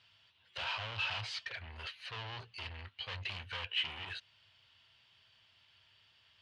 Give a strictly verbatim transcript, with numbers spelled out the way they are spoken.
The hull husk and the full in plenty virtues.